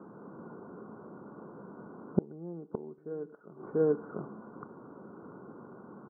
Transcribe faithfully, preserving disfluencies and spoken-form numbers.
У меня не получается, получается.